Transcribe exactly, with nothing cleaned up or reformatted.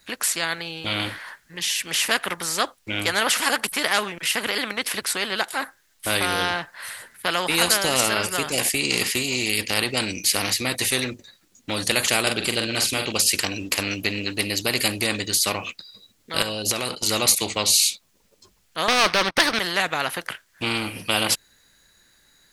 نتفليكس يعني. امم. مش مش فاكر بالظبط يعني، امم. انا بشوف حاجات كتير قوي، مش فاكر ايه اللي من نتفليكس وايه اللي لا. ف ايوه، ايوه. فلو في يا حاجه لسه اسطى، في تا- نازله. في في تقريبا، انا سمعت فيلم ما قلتلكش عليه قبل كده اللي انا سمعته، بس كان كان بن- بالنسبه لي كان جامد الصراحه. اه. ذا لاست اوف اس. اه، ده متاخد من اللعبه على فكره. امم. انا